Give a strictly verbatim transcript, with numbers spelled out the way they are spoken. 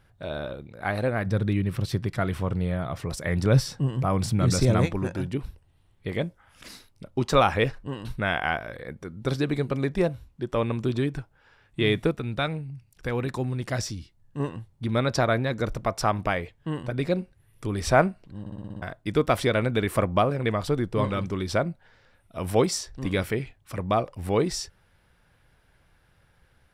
Uh, akhirnya ngajar di University California of Los Angeles mm. tahun sembilan belas enam puluh tujuh, ya kan? Nah, Ucelah ya. Mm. Nah, terus dia bikin penelitian di tahun enam puluh tujuh itu, yaitu tentang teori komunikasi. Mm. Gimana caranya agar tepat sampai. Mm. Tadi kan tulisan, mm. nah, itu tafsirannya dari verbal yang dimaksud dituang mm. dalam tulisan, uh, voice, tiga V, mm. verbal, voice.